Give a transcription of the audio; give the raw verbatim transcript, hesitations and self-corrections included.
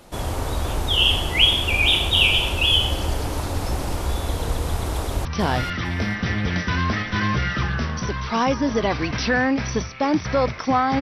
Surprises at every turn, suspense-filled climb.